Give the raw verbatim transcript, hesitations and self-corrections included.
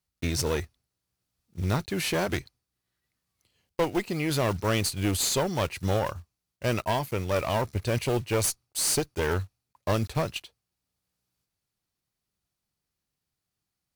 easily. Not too shabby. But we can use our brains to do so much more, and often let our potential just sit there untouched.